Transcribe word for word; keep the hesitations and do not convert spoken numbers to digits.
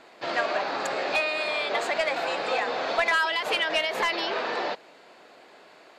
No, hombre. Eh, no sé qué decir, tía. Bueno, Paola, si no quieres salir...